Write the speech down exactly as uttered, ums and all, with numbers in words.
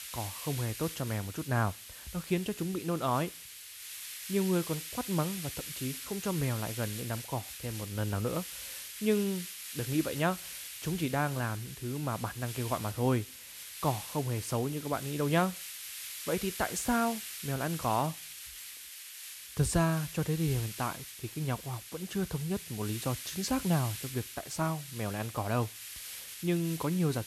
Cỏ không hề tốt cho mèo một chút nào, nó khiến cho chúng bị nôn ói. Nhiều người còn quát mắng và thậm chí không cho mèo lại gần những đám cỏ thêm một lần nào nữa. Nhưng đừng nghĩ vậy nhá, chúng chỉ đang làm những thứ mà bản năng kêu gọi mà thôi. Cỏ không hề xấu như các bạn nghĩ đâu nhá. Vậy thì tại sao mèo lại ăn cỏ? Thật ra cho tới thời điểm hiện tại thì các nhà khoa học vẫn chưa thống nhất một lý do chính xác nào cho việc tại sao mèo lại ăn cỏ đâu. Nhưng có nhiều giả